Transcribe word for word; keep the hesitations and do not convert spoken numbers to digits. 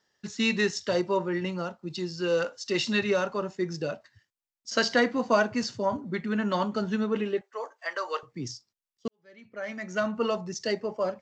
see this type of welding arc, which is a stationary arc or a fixed arc. Such type of arc is formed between a non-consumable electrode and a workpiece. So very prime example of this type of arc